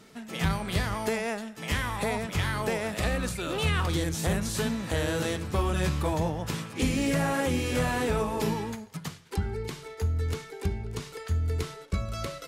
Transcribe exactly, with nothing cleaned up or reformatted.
Miau, miau, der, miau, miau. Der alle steder. Miau. Jens Hansen havde en bondegård. I A I A O.